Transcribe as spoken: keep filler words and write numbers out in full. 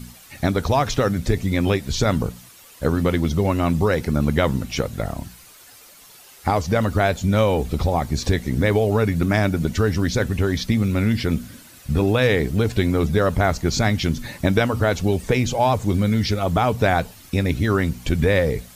And the clock started ticking in late December. Everybody was going on break, and then the government shut down. House Democrats know the clock is ticking. They've already demanded that Treasury Secretary Steven Mnuchin delay lifting those Deripaska sanctions, and Democrats will face off with Mnuchin about that in a hearing today.